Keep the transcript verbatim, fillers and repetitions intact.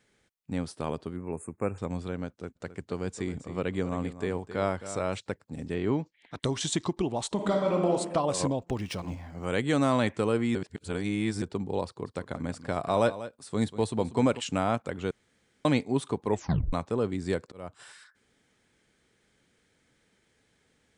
Neustále to by bolo super, samozrejme t- takéto veci v regionálnych té el kách sa až tak nedejú. A to už si si kúpil vlastnú kameru, bolo stále si mal požičanú? V regionálnej televízii to bola skôr taká mestská, ale svojím spôsobom komerčná, takže veľmi úzko profilná televízia, ktorá